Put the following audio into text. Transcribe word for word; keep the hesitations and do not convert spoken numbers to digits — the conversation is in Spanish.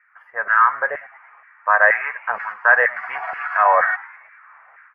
de hambre para ir a montar en bici ahora.